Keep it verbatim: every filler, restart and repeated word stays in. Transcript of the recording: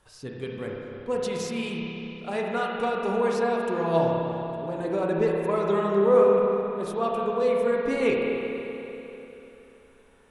said Gudbrand. But you see, I have not got the horse after all. When I got a bit farther on the road, I swapped it away for a pig.